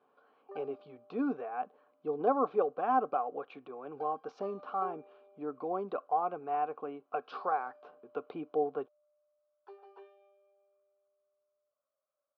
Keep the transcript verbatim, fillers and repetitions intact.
And if you do that, you'll never feel bad about what you're doing, while at the same time, you're going to automatically attract the people that